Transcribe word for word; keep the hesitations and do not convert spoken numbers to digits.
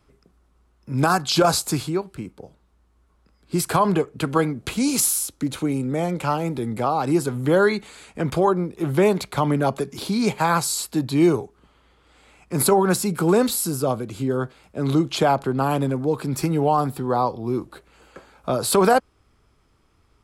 not just to heal people. He's come to, to bring peace between mankind and God. He has a very important event coming up that he has to do. And so we're going to see glimpses of it here in Luke chapter nine, and it will continue on throughout Luke. Uh, so with that